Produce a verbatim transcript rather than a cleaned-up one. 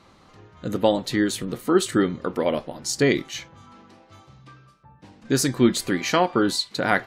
and the volunteers from the first room are brought up on stage. This includes three shoppers to act